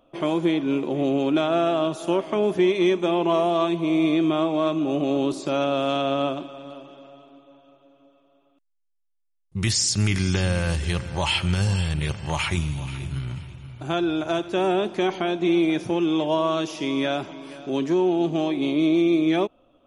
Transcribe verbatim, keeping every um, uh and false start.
في الأولى صحف إبراهيم وموسى. بسم الله الرحمن الرحيم. هل أتاك حديث الغاشية؟ وجوه يوم